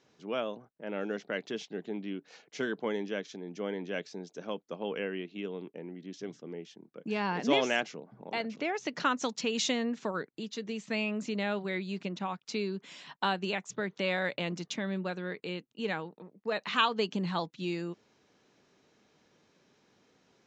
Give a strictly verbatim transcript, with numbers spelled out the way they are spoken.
as well, and our nurse practitioner can do trigger point injection and joint injections to help the whole area heal and, and reduce inflammation. But yeah, it's all natural. All and natural. There's a consultation for each of these things, you know, where you can talk to uh, the expert there and determine whether it, you know, what how they can help you.